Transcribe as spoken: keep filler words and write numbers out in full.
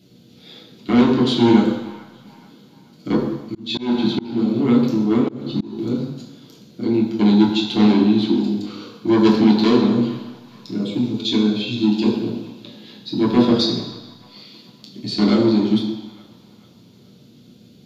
Pareil pour celui-là. Un petit, un petit truc marron là qu'on voit, qui dépasse. Là, vous prenez deux petits tournevis ou, ou à votre méthode. Hein. Et ensuite vous retirez la fiche délicatement. Ça ne doit pas forcer. Et ça là, vous avez juste